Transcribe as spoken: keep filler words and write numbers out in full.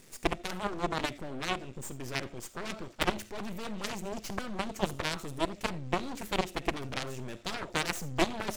Escrito na ali com o Raiden, com o Sub-Zero, com o Scorpion, a gente pode ver mais nitidamente os braços dele, que é bem diferente daqueles braços de metal, parece bem mais